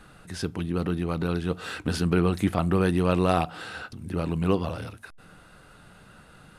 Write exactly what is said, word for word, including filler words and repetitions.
se podívat do divadel, že my jsme byli velký fandové divadla a divadlo milovala Jarka.